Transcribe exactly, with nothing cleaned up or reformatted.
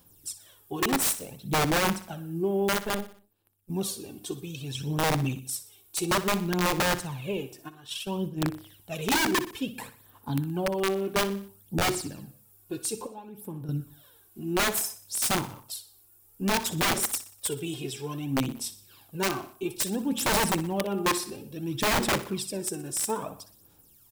But instead, they want another Muslim to be his running mate. Tinubu now went ahead and assured them that he will pick another Muslim, particularly from the north-south, northwest, to be his running mate. Now, if Tinubu chooses a northern Muslim, the majority of Christians in the south